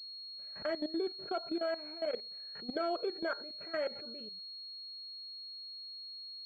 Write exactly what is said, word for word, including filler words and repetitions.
and lift up your head. Now is not the time to be